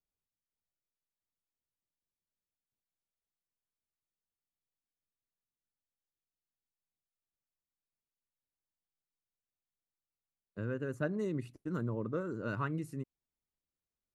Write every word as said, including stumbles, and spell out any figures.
Evet, evet, sen ne yemiştin hani orada? E, hangisini?